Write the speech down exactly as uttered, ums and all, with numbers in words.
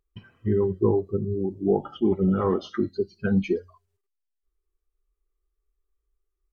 He also openly would walk through the narrow streets of Tangier.